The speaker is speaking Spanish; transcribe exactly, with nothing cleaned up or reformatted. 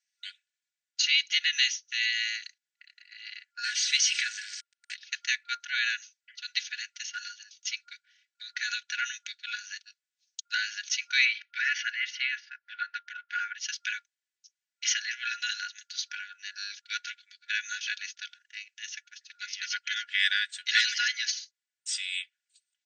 Sí, tienen este... eh, las físicas del, del G T A cuatro eran, son diferentes a las del cinco. Como que adaptaron un poco las del, las del cinco y puedes salir, sí, volando por el parabrisas, pero... y salir volando de las motos, pero en el cuatro como que era más realista en esa cuestión. Yo recuerdo que era hecho... Y los daños. Sí,